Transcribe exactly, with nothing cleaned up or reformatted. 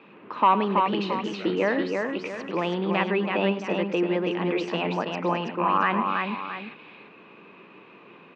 calming the patient's fears, explaining everything so that they really understand what's going on.